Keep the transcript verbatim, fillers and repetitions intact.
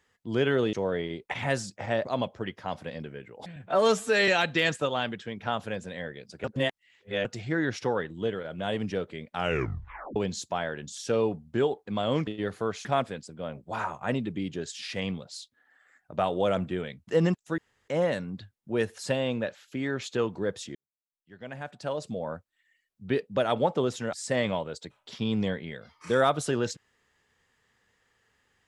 literally story has, has I'm a pretty confident individual. Uh, let's say I dance the line between confidence and arrogance. Okay. Yeah, to hear your story, literally, I'm not even joking. I am so inspired and so built in my own your first confidence of going, wow, I need to be just shameless about what I'm doing. And then for end with saying that fear still grips you. You're going to have to tell us more, but, but I want the listener saying all this to keen their ear. They're obviously listening.